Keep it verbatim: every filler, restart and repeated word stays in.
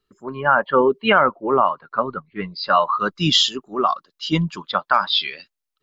弗尼亚州第二古老的高等院校和第十古老的天主教大学。